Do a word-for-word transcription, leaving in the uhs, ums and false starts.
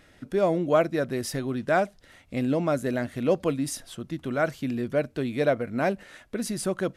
Golpeó a un guardia de seguridad en Lomas del Angelópolis. Su titular, Gilberto Higuera Bernal, precisó que